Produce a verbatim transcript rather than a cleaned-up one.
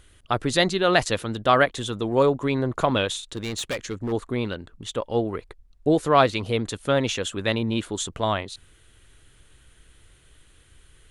I presented a letter from the directors of the Royal Greenland Commerce to the Inspector of North Greenland, Mister Ulrich, authorizing him to furnish us with any needful supplies.